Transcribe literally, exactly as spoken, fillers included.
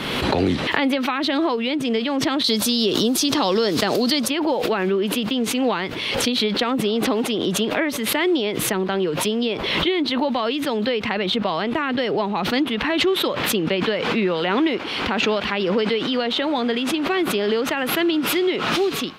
公益。案件发生后，远警的用枪时机也引起讨论，但无罪结果宛如一剂定心丸。其实张景义从警已经二十三年，相当有经验，任职过保一总队、台北市保安大队、万华分局派出所、警备队，育有两女。他说，他也会对意外身亡的离性犯嫌留下了三名子女负起